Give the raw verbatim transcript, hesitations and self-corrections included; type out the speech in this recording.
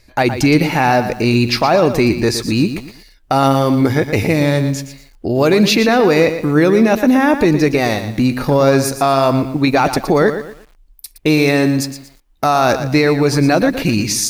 I did have a trial date this week, um, and wouldn't you know it, really nothing happened again, because um, we got to court, and uh, there was another case